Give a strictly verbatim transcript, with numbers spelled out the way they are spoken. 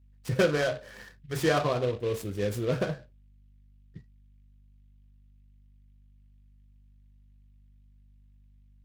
就没有不需要花那么多时间，是吧？